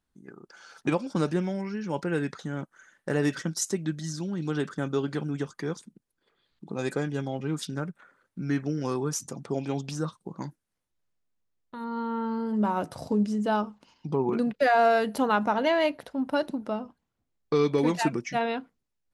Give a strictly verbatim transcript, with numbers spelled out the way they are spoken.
Et, euh, Mais par contre, on a bien mangé. Je me rappelle, elle avait pris un, elle avait pris un petit steak de bison et moi j'avais pris un burger new-yorker. Donc on avait quand même bien mangé au final. Mais bon, euh, ouais, c'était un peu ambiance bizarre, quoi, hein. Hum, bah, trop bizarre. Bah ouais. Donc, euh, t'en as parlé avec ton pote ou pas? Euh, bah Que ouais, on s'est t'as appelé battu. ta mère?